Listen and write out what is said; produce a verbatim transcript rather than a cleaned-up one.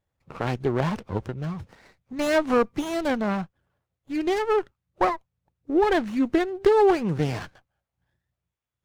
cried the rat, open-mouthed. "Never been in a... You never... Well, what have you been doing, then?"